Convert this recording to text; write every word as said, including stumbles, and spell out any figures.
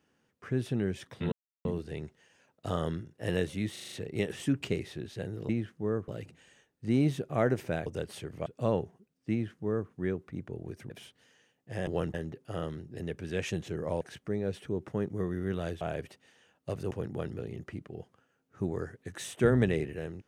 prisoners' clothing, mm-hmm. um, and as you say, you know, suitcases, and these were like these artifacts that survived. Oh, these were real people with riffs, and one and um, and their possessions are all bring us to a point where we realized of the zero point one million people who were exterminated. And